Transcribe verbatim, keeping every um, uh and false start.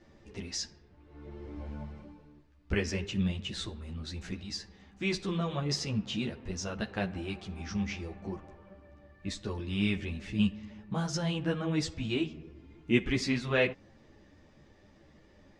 Idris. Presentemente sou menos infeliz, visto não mais sentir a pesada cadeia que me jungia ao corpo. Estou livre, enfim, mas ainda não expiei, e preciso é